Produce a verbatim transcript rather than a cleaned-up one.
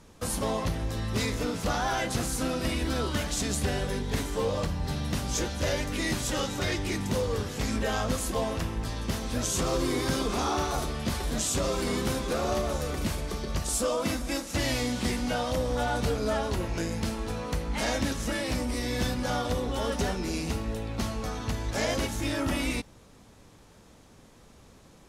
Small, even fly just a little like she's never before. She'll take it, she'll fake it for a few dollars more. To show you how, to show you the door. So if you think you know how to love me, and you think you know what I need, and if you read